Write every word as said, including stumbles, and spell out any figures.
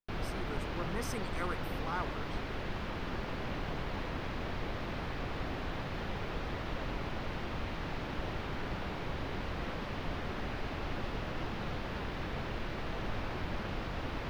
See, there's, we're missing Eric Flowers.